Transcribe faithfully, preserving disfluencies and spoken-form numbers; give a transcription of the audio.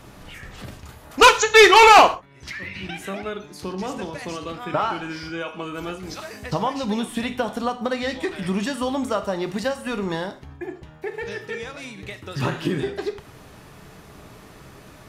Nasıl değil oğlum? İnsanlar sormaz mı ama sonradan Ferit böyle dedi de yapmadı demez mi? Tamam da bunu sürekli hatırlatmana gerek yok ki. Duracağız oğlum zaten. Yapacağız diyorum ya. Bak yine.